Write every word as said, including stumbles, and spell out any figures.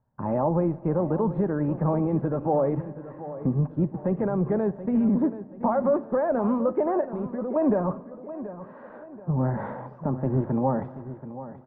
I always get a little jittery going into the void. Keep thinking I'm gonna see Parvos Granum looking in at me through the window. Or something even worse.